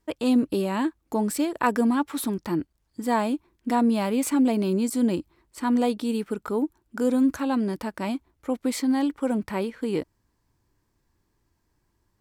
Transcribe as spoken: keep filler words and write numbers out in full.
एमएआ गंसे आगोमा फसंथान, जाय गामियारि सामलायनायनि जुनै सामलायगिरिफोरखौ गोरों खालामनो थाखाय प्रफेशनेल फोरोंथाय होयो।